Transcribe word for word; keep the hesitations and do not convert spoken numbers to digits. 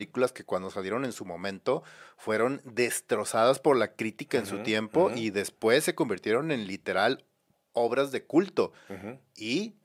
películas que cuando salieron en su momento fueron destrozadas por la crítica en uh-huh, su tiempo uh-huh. y después se convirtieron en literal obras de culto. Uh-huh. Y